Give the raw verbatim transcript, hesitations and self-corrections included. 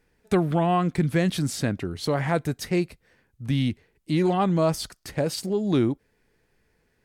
the wrong convention center. So I had to take the Elon Musk Tesla loop,